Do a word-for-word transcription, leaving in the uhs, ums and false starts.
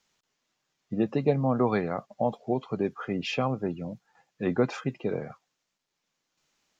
Il est également lauréat, entre autres, des prix Charles Veillon et Gottfried Keller.